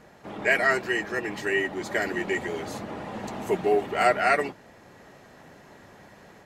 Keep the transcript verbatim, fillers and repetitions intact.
That Andre Drummond trade was kind of ridiculous for both. I, I don't